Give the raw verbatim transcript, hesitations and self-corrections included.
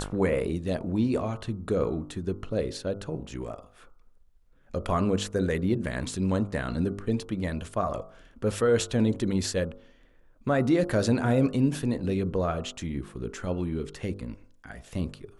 way that we are to go to the place I told you of." Upon which the lady advanced and went down, and the prince began to follow, but first turning to me said, "My dear cousin, I am infinitely obliged to you for the trouble you have taken. I thank you